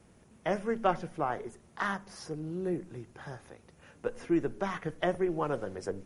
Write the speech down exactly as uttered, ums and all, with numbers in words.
Every butterfly is absolutely perfect, but through the back of every one of them is a